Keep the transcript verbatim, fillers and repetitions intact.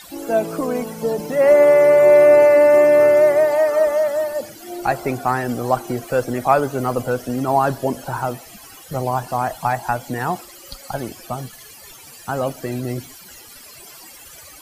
the quick, the dead. I think I am the luckiest person. If I was another person, you know, I'd want to have the life I, I have now. I think it's fun. I love being me.